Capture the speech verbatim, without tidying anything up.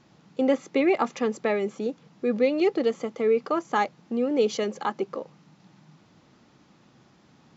In the spirit of transparency, we bring you to the satirical site New Nation's article.